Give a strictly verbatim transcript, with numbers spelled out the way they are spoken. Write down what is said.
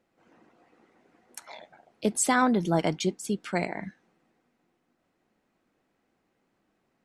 It sounded like a gypsy prayer.